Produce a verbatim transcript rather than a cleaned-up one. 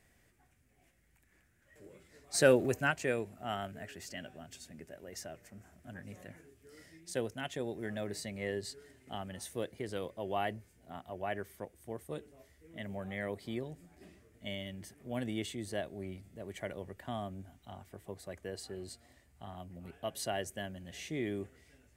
So with Nacho, um, actually stand up, Nacho, so I can get that lace out from underneath there. So with Nacho, what we were noticing is um, in his foot, he has a, a wide, uh, a wider forefoot and a more narrow heel. And one of the issues that we that we try to overcome uh, for folks like this is um, when we upsize them in the shoe,